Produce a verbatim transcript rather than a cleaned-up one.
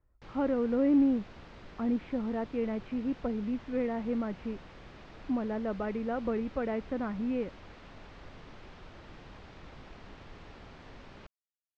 हरवलोय मी आणि शहरात येण्याची ही पहिलीच वेळ आहे माझी. मला लबाडीला बळी पडायचं नाहीये.